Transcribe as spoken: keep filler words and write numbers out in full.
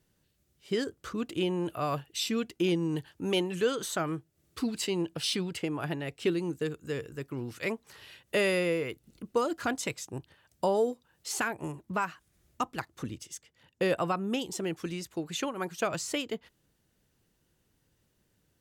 hed Putin og shoot in, men lød som Putin og shoot him, og han er killing the, the, the groove. Ikke? Øh, både konteksten og sangen var oplagt politisk, øh, og var ment som en politisk provokation, og man kunne så også se det.